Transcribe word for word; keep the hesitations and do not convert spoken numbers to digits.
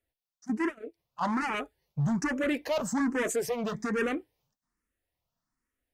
সুতরাং আমরা দুটো পরীক্ষার ফুল প্রসেসিং দেখতে পেলাম।